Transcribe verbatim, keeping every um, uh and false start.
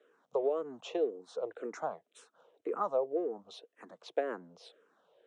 The one chills and contracts, the other warms and expands.